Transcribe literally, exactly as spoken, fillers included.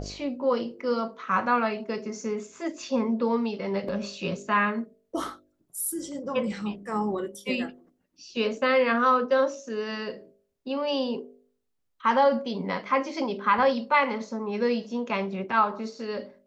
去过一个，爬到了一个就是四千多米的那个雪山。哇，四千多米好高，我的天呐！雪山，然后当时因为爬到顶了，它就是你爬到一半的时候，你都已经感觉到就是